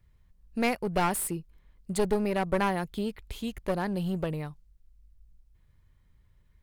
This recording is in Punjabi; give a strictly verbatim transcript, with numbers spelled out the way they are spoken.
ਮੈਂ ਉਦਾਸ ਸੀ ਜਦੋਂ ਮੇਰਾ ਬਣਾਇਆ ਕੇਕ ਠੀਕ ਤਰ੍ਹਾਂ ਨਹੀਂ ਬਣਿਆ।